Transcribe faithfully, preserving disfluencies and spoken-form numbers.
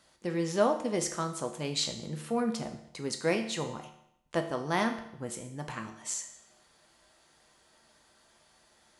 The result of his consultation informed him, to his great joy, that the lamp was in the palace.